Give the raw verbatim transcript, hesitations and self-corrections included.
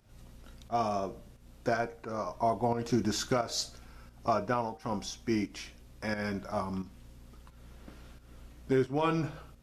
uh, that uh, are going to discuss uh, Donald Trump's speech. And um, there's one